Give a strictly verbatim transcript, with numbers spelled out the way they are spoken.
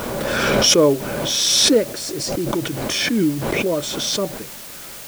So six is equal to two plus something.